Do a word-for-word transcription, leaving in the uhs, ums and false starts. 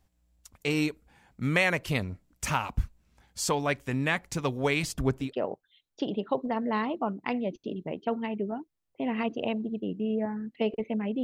a mannequin top. So like the neck to the waist with the... Kiểu chị thì không dám lái, còn anh nhà chị thì phải trông hai đứa. Thế là hai chị em đi thì đi uh, thuê cái xe máy đi.